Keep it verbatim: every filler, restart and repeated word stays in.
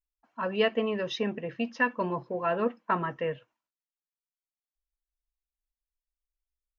Había tenido siempre ficha como jugador amateur.